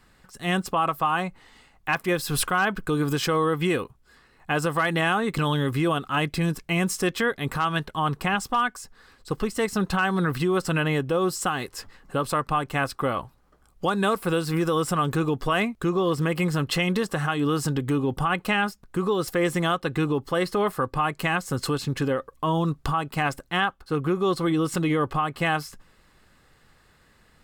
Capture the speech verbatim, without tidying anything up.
and Spotify. After you have subscribed, go give the show a review. As of right now, you can only review on iTunes and Stitcher and comment on CastBox, so please take some time and review us on any of those sites. It helps our podcast grow. One note for those of you that listen on Google Play, Google is making some changes to how you listen to Google Podcasts. Google is phasing out the Google Play Store for podcasts and switching to their own podcast app. So Google is where you listen to your podcast.